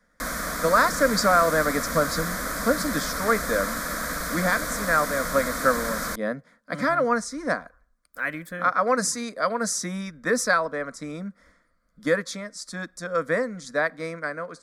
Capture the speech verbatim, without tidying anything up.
The last time we saw Alabama against Clemson, Clemson destroyed them. We haven't seen Alabama play against Trevor Lawrence again. I kind of mm-hmm. want to see that. I do too. I, I want to see. I want to see this Alabama team get a chance to to avenge that game. I know it was